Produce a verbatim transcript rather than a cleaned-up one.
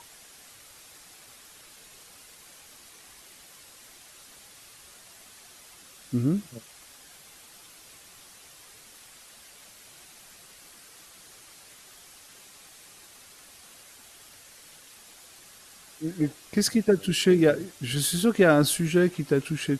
Mhm. Et- et Qu'est-ce qui t'a touché? Il y a- Je suis sûr qu'il y a un sujet qui t'a touché